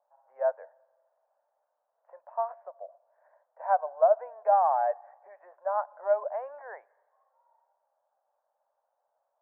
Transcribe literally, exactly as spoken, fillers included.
the other. It's impossible to have a loving God who does not grow angry.